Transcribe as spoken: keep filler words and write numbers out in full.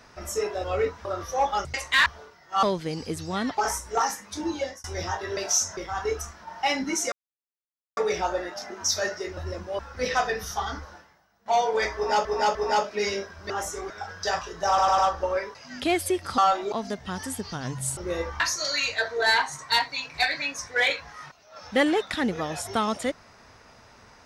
Colvin is one. Last, last two years we had a mix, we had it, and this year we haven't it. It's first January. We having fun. All work without without without play. Last year we had Jackie Dara boy. Casey called of the participants. Absolutely a blast. I think everything's great. The Lake Carnival started